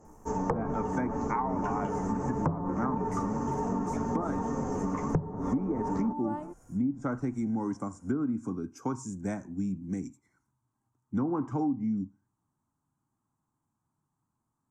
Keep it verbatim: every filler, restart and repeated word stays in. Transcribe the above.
that affect our lives in different amounts. But we as people need to start taking more responsibility for the choices that we make. No one told you